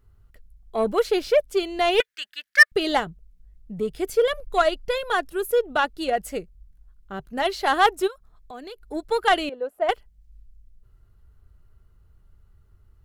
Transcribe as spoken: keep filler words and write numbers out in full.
অবশেষে চেন্নাইয়ের টিকিটটা পেলাম। দেখেছিলাম কয়েকটাই মাত্র সিট বাকি আছে। আপনার সাহায্য অনেক উপকারে এলো, স্যার।